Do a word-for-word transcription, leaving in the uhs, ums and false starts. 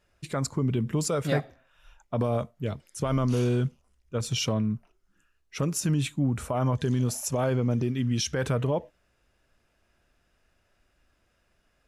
ganz cool mit dem Blusser-Effekt. Ja. Aber ja, zweimal Mill, das ist schon, schon ziemlich gut. Vor allem auch der minus zwei, wenn man den irgendwie später droppt.